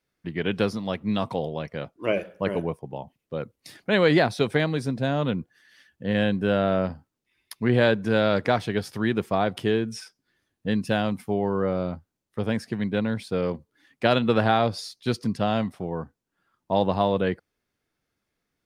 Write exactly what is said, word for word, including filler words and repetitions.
pretty good. It doesn't like knuckle like a right, like right. a wiffle ball. But, but anyway, yeah. So family's in town, and and uh, we had uh, gosh, I guess three of the five kids in town for uh, for Thanksgiving dinner. So got into the house just in time for all the holiday